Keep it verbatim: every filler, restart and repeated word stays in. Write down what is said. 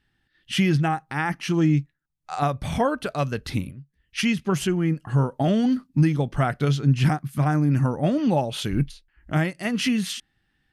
She is not actually a part of the team. She's pursuing her own legal practice and filing her own lawsuits, right? And she's